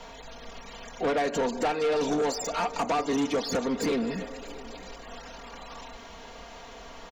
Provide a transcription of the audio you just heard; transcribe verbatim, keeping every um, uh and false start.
whether it was Daniel who was about the age of seventeen,